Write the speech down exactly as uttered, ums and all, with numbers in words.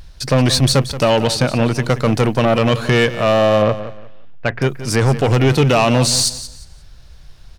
Tam, když jsem se ptal vlastně analytika Kanteru, pana Ranochy, a tak z jeho pohledu je to dáno s